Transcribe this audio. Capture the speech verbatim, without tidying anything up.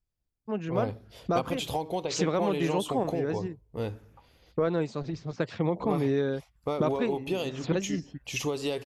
Vraiment du mal. Ouais. Mais Mais après, après, tu te rends compte à c'est quel point vraiment les des gens gens sont cons, mais cons, quoi. vas-y. Ouais. Ouais, non, ils sont, ils sont sacrément cons, Ouais. mais, euh, Ouais, mais ou après, au pire, et du coup, vas-y. tu, tu choisis